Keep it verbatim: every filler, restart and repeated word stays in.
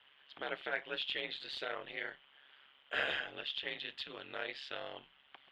As a matter of fact, let's change the sound here. Let's change it to a nice, um,